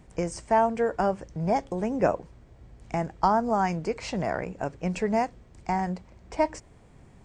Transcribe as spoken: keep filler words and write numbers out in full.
is founder of NetLingo, an online dictionary of internet and text